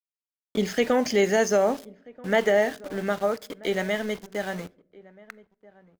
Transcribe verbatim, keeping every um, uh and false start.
Il fréquente les Açores, Madère, le Maroc et la mer Méditerranée.